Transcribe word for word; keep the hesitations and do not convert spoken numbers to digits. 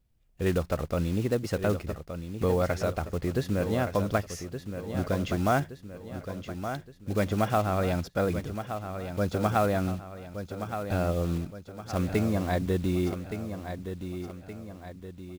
Dari dokter Tony ini kita bisa tahu gitu, bahwa rasa takut itu sebenarnya kompleks, bukan cuma bukan cuma bukan cuma hal-hal yang sepele gitu, bukan cuma hal yang bukan cuma hal yang um, something yang ada di something yang ada di something yang ada di